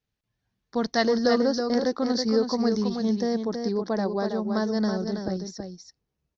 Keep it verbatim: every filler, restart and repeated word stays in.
Por tales logros es reconocido como el dirigente deportivo paraguayo más ganador del país.